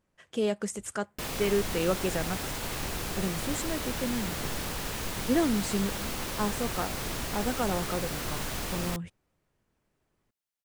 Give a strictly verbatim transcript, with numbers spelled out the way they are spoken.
契約して使ってるっていうわけじゃなくて、あでもそうしないといけないのか。イランのシム、あそうか、あだからわかるのかこの